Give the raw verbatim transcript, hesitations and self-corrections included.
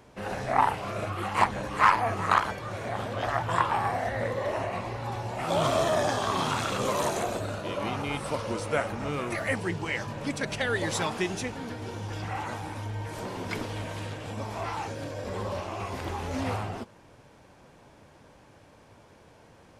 What was that move? They're everywhere. You took care of yourself, didn't you?